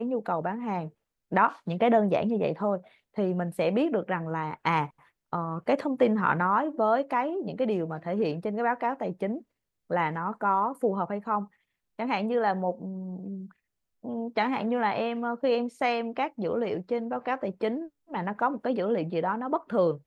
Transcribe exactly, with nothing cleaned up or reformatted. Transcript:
cái nhu cầu bán hàng. Đó, những cái đơn giản như vậy thôi thì mình sẽ biết được rằng là à uh, cái thông tin họ nói với cái những cái điều mà thể hiện trên cái báo cáo tài chính là nó có phù hợp hay không. Chẳng hạn như là một chẳng hạn như là em khi em xem các dữ liệu trên báo cáo tài chính mà nó có một cái dữ liệu gì đó nó bất thường